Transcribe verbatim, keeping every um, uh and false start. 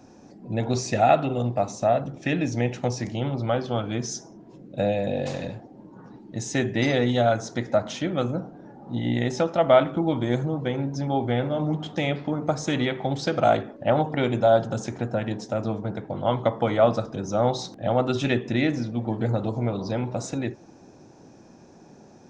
negociado no ano passado. Felizmente conseguimos, mais uma vez, é, exceder aí as expectativas, né? E esse é o trabalho que o governo vem desenvolvendo há muito tempo em parceria com o SEBRAE. É uma prioridade da Secretaria de Estado de Desenvolvimento Econômico apoiar os artesãos. É uma das diretrizes do governador Romeu Zema facilitar